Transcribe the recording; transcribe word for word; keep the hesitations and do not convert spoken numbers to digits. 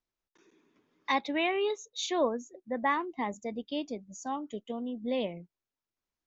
At various shows, the band has dedicated the song to Tony Blair.